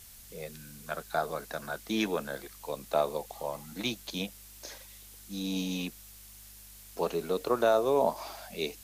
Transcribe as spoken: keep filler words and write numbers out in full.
en mercado alternativo, en el contado con liqui. Y por el otro lado, este,